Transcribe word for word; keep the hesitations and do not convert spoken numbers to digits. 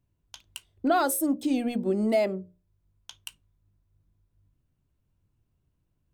Nọọsụ nke iri bụ nne m.